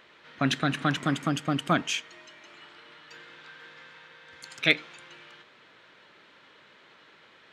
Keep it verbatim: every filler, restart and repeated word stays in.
Punch, punch, punch, punch, punch, punch, punch. Okay.